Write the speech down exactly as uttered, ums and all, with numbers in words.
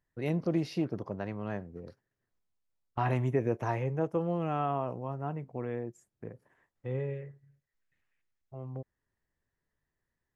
エントリーシートとか何もないので、あれ見てて大変だと思うな。うわ、何これ、つって。えー、もう